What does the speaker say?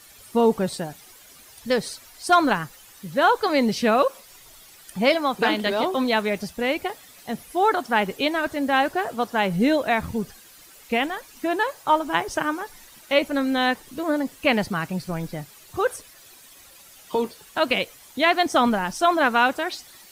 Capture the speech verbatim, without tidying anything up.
focussen. Dus Sandra, welkom in de show. Helemaal fijn dat je, om jou weer te spreken. En voordat wij de inhoud induiken, wat wij heel erg goed kennen, kunnen, allebei samen, even een, uh, doen we een kennismakingsrondje. Goed? Goed. Oké, okay. Jij bent Sandra. Sandra Wouters.